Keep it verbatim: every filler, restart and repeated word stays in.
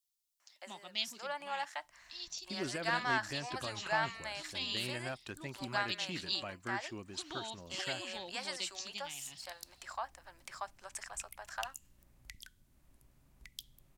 He was evidently bent upon conquest and vain enough to think he might achieve it by virtue of his personal attraction. יש איזשהו מיתוס של מתיחות, אבל מתיחות לא צריך לעשות בהתחלה.